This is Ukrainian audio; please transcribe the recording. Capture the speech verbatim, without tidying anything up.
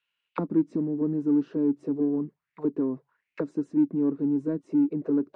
А при цьому вони залишаються в ООН, ВТО та Всесвітній організації інтелектуальної